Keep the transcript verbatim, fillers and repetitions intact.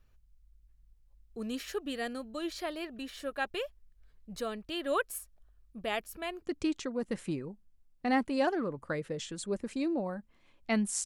উনিশশো বিরানব্বই সালের বিশ্বকাপে জন্টি রোডস ব্যাটসম্যান